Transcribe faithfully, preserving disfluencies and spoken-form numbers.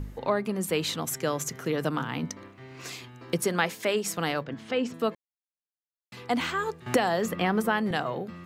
organizational skills to clear the mind. It's in my face when I open Facebook. And how does Amazon know